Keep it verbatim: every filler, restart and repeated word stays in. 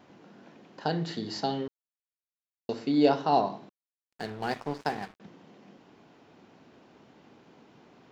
Tan Che Sang, Sophia Hull, and Michael Fam.